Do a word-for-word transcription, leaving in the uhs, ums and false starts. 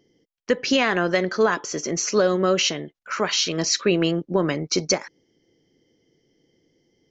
The piano then collapses in slow motion, crushing a screaming woman to death.